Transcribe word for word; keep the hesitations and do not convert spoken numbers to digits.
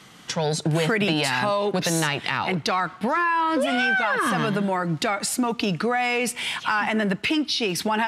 neutrals with Pretty the uh, with the night out and dark browns, yeah. and you've got some of the more dark, smoky grays, uh, and then the pink cheeks. One